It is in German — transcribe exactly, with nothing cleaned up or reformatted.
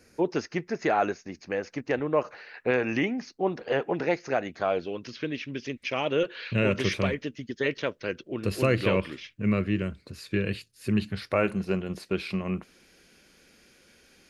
Gut, das gibt es ja alles nichts mehr. Es gibt ja nur noch äh, links und, äh, und rechtsradikal so. Und das finde ich ein bisschen schade. Ja, ja, Und das total. spaltet die Gesellschaft halt un Das sage ich auch unglaublich. immer wieder, dass wir echt ziemlich gespalten sind inzwischen und